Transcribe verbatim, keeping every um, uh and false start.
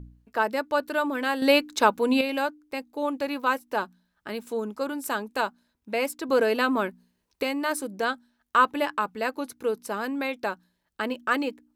एकादें पत्र म्हणा लेख छापून येयलो तें कोण तरी वाचता आनी फोन करून सांगता बॅस्ट बरयलां म्हण तेन्ना सुद्दां आपल्या आपल्याकूच प्रोत्साहन मेळटा आनी आनीक